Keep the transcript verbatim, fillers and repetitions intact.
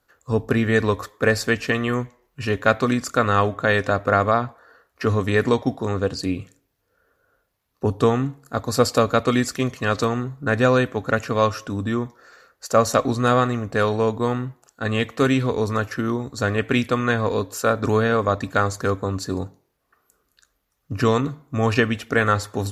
ho priviedlo k presvedčeniu, že katolícka náuka je tá pravá, čo ho viedlo ku konverzii. Potom, ako sa stal katolíckym kňazom, naďalej pokračoval v štúdiu, stal sa uznávaným teológom a niektorí ho označujú za neprítomného otca druhého vatikánskeho koncilu. John môže byť pre nás povzbudením